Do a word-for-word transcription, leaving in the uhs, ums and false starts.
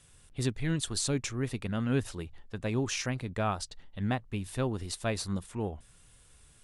His appearance was so terrific and unearthly that they all shrank aghast, and Matt B fell with his face on the floor.